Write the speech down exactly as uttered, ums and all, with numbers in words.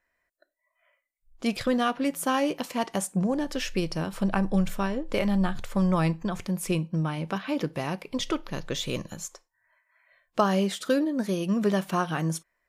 Die Kriminalpolizei erfährt erst Monate später von einem Unfall, der in der Nacht vom neunten auf den zehnten Mai bei Heidelberg in Stuttgart geschehen ist. Bei strömendem Regen will der Fahrer eines